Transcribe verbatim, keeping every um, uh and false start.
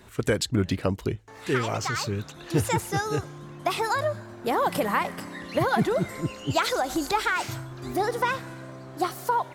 for Dansk Melodi Grand Prix. Det var så sødt. Du ser sød ud. Hvad hedder du? Jeg hedder Kjeld Haik. Hvad hedder du? Jeg hedder Hilde Haik. Ved du hvad? Jeg får